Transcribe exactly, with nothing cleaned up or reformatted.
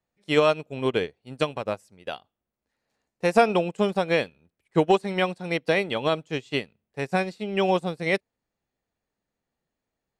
기여한 공로를 인정받았습니다. 대산농촌상은 교보생명 창립자인 영암 출신 대산신용호 선생의